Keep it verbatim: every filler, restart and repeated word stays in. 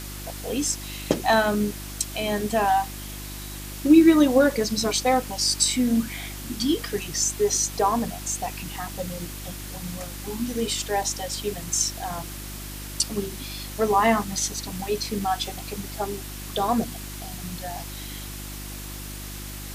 the police. Um, and uh, we really work as massage therapists to decrease this dominance that can happen in, in, when we're really stressed as humans. Um, we rely on this system way too much, and it can become dominant. And uh,